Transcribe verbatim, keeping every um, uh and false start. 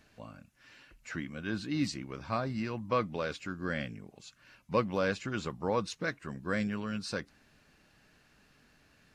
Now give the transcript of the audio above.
line. Treatment is easy with high-yield Bug Blaster granules. Bug Blaster is a broad-spectrum granular insecticide.